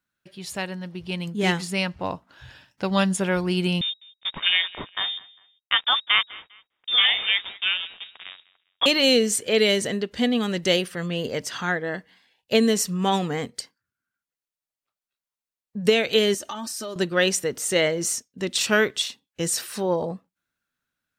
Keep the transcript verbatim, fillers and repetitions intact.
like you said in the beginning, yeah. the example, the ones that are leading. It is, it is. And depending on the day for me, it's harder. In this moment, there is also the grace that says the church is full